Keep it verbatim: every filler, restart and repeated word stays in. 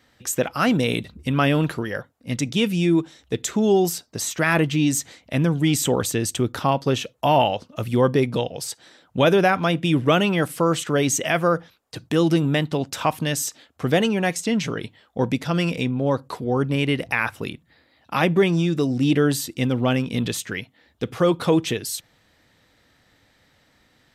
that I made in my own career, and to give you the tools, the strategies, and the resources to accomplish all of your big goals. Whether that might be running your first race ever, to building mental toughness, preventing your next injury, or becoming a more coordinated athlete. I bring you the leaders in the running industry, the pro coaches,